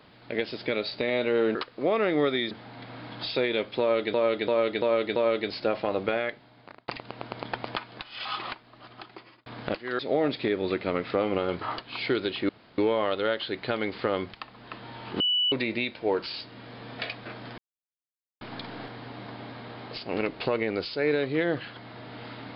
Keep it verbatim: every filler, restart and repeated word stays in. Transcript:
I guess it's got a standard. Wondering where these say to plug and plug and plug and plug and plug and stuff on the back. Now here's orange cables are coming from, and I'm sure that you are. They're actually coming from O D D ports. So I'm going to plug in the SATA here.